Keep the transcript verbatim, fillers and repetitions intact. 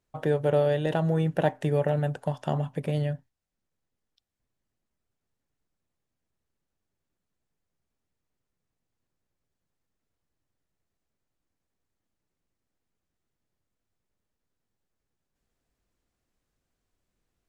rápido, pero él era muy impráctico realmente cuando estaba más pequeño.